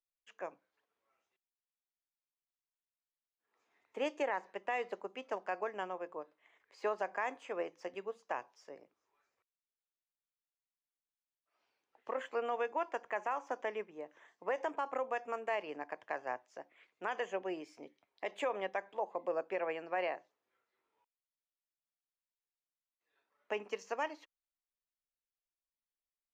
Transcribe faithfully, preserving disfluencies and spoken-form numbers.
Третий раз пытаюсь закупить алкоголь на Новый год. Все заканчивается дегустацией. В прошлый Новый год отказался от оливье. В этом попробуй от мандаринок отказаться. Надо же выяснить, от чего мне так плохо было первого января. Поинтересовались